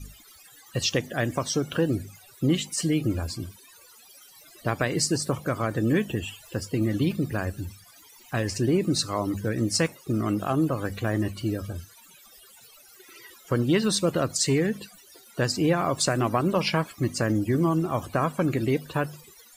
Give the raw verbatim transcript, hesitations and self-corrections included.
Es steckt einfach so drin, nichts liegen lassen. Dabei ist es doch gerade nötig, dass Dinge liegen bleiben, als Lebensraum für Insekten und andere kleine Tiere. Von Jesus wird erzählt, dass er auf seiner Wanderschaft mit seinen Jüngern auch davon gelebt hat,